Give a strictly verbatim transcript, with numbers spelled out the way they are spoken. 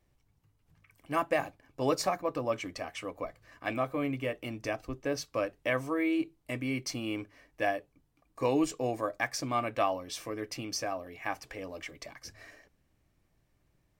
Not bad. But let's talk about the luxury tax real quick. I'm not going to get in depth with this, but every N B A team that goes over X amount of dollars for their team salary have to pay a luxury tax.